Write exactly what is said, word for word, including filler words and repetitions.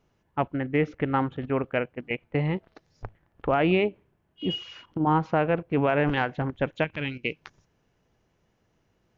अपने देश के नाम से जोड़ करके देखते हैं। तो आइए इस महासागर के बारे में आज हम चर्चा करेंगे।